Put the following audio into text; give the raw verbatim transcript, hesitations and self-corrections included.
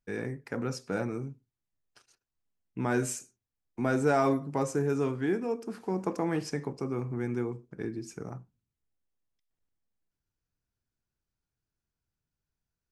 É, quebra as pernas. Mas, mas é algo que pode ser resolvido ou tu ficou totalmente sem computador? Vendeu ele, sei lá.